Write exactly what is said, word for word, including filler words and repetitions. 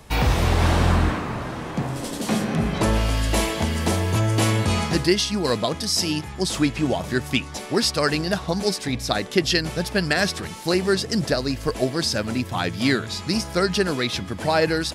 The dish you are about to see will sweep you off your feet. We're starting in a humble street-side kitchen that's been mastering flavors in deli for over seventy-five years. These third-generation proprietors